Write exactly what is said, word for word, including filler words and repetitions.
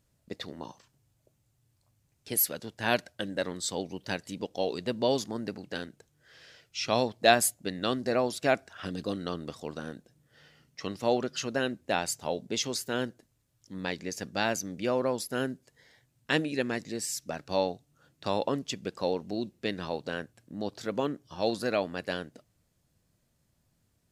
به تومار. کسوت و ترد اندر آن ساز و ترتیب و قاعده باز مانده بودند. شاه دست به نان دراز کرد، همگان نان بخوردند. چون فارغ شدند دست ها بشستند، مجلس بزم بیاراستند. امیر مجلس برپا تا آنچه به کار بود بنهادند. مطربان حاضر آمدند،